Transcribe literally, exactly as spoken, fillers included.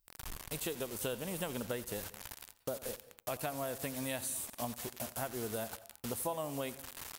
He chipped up the third bin. He was never going to beat it. But it, I came away thinking, yes, I'm happy with that. But the following week,